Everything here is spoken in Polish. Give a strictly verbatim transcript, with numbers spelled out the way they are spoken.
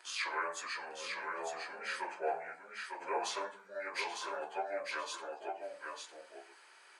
strzelający się, strzelający się światłami, światłami, nie przez granatową, gęstą, gęstą wodę.